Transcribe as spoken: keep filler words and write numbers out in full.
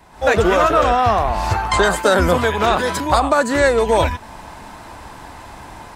어, 좋아하잖아. 제 스타일로. 반바지에 요거.